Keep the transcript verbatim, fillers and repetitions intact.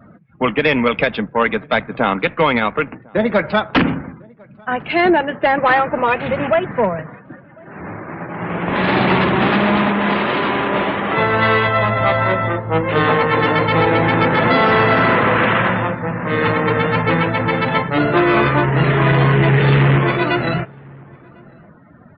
We'll get in. We'll catch him before he gets back to town. Get going, Alfred. Very good, sir. I can't understand why Uncle Martin didn't wait for us.